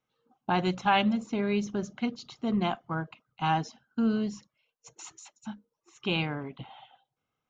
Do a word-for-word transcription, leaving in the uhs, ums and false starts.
By the time the series was pitched to the network as Who's S-S-Scared?